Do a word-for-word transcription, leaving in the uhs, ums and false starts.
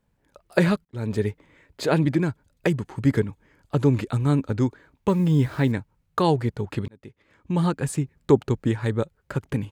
ꯑꯩꯍꯥꯛ ꯂꯥꯟꯖꯔꯦ, ꯆꯥꯟꯕꯤꯗꯨꯅ ꯑꯩꯕꯨ ꯐꯨꯕꯤꯒꯅꯨ꯫ ꯑꯗꯣꯝꯒꯤ ꯑꯉꯥꯡ ꯑꯗꯨ ꯄꯪꯉꯤ ꯍꯥꯏꯅ ꯀꯥꯎꯒꯦ ꯇꯧꯈꯤꯕ ꯅꯠꯇꯦ꯫ ꯃꯍꯥꯛ ꯑꯁꯤ ꯇꯣꯞ-ꯇꯣꯞꯄꯤ ꯍꯥꯏꯕ ꯈꯛꯇꯅꯤ꯫